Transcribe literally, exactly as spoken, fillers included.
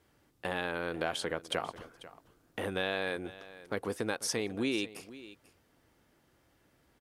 and Ashley got the job. And then, like, within that same week,